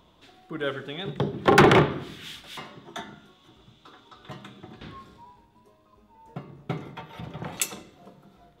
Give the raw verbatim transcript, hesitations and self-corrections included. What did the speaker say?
Put everything in.